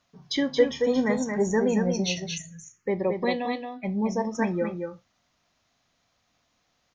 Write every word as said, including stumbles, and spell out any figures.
Two big famous Brazilian musicians, Pedro Bueno and Mozart Mello.